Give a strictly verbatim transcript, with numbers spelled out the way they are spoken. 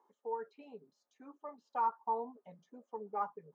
four teams, two from Stockholm and two from Gothenburg.